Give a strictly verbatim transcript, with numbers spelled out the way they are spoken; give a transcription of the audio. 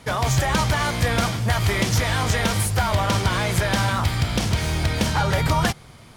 どうしてだって Nothing changes 伝わらないぜあれこれ